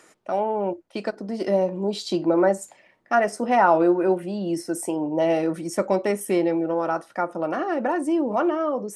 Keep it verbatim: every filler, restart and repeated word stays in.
Então fica tudo é, no estigma, mas, cara, é surreal. Eu, eu vi isso, assim, né? Eu vi isso acontecer, né? O meu namorado ficava falando, ah, é Brasil, Ronaldo.